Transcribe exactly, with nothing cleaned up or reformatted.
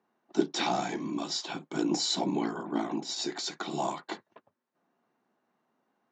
The time must have been somewhere around six o'clock.